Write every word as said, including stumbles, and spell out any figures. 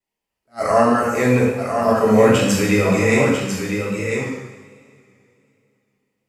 That armor in the Arkham Origins video game. Origins video game.